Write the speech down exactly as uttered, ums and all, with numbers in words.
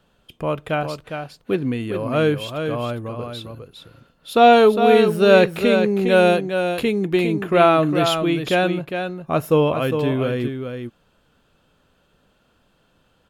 podcast, podcast with me, your with host, me, your host Guy, Robertson. Guy Robertson. So, so with, uh, with King, uh, King, uh, King being King crowned, being crowned this, weekend, this weekend, I thought I I'd do, do a, a